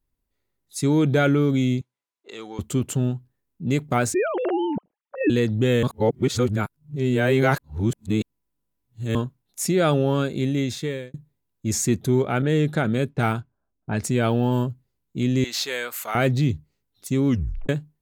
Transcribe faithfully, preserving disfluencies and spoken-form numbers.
tí ó dá lórí èrò tuntun nípasẹ̀ ẹlẹgbẹ́ ọ̀pẹ̀sọ̀jà ẹ̀yà Iraq Houthi ẹ̀wọ̀n tí àwọn iléeṣẹ́ ìṣètò Amẹ́ríkà mẹ́ta àti àwọn iléeṣẹ́ fàájì tí ó jẹ́